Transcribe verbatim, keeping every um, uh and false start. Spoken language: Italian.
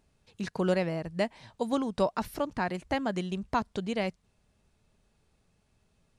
Il colore verde, ho voluto affrontare il tema dell'impatto diretto